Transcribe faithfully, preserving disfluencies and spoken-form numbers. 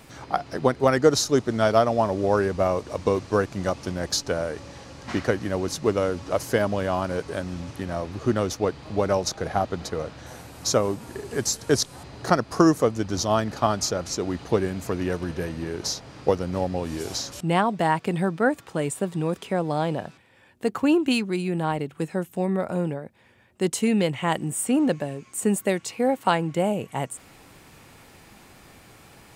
I, when, when I go to sleep at night, I don't want to worry about a boat breaking up the next day, because, you know, it's with a, a family on it, and, you know, who knows what, what else could happen to it. So it's, it's kind of proof of the design concepts that we put in for the everyday use, or the normal use. Now back in her birthplace of North Carolina, the Queen Bee reunited with her former owner. The two men hadn't seen the boat since their terrifying day at